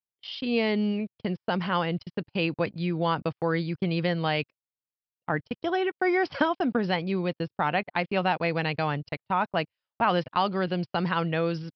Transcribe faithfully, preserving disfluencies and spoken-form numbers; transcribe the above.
Shein can somehow anticipate what you want before you can even like articulate it for yourself and present you with this product. I feel that way when I go on TikTok. Like, wow, this algorithm somehow knows